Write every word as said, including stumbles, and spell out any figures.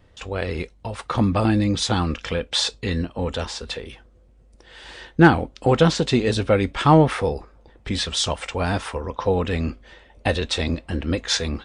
way of combining sound clips in Audacity. Now, Audacity is a very powerful piece of software for recording, editing and mixing